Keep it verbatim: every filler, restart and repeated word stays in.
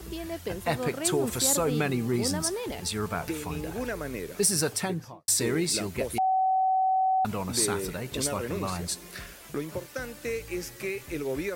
Epic tour for so many reasons, as you're about to find out. This is a ten-part series. You'll get the and on a Saturday, just like the Lions. Lo importante es que el gobierno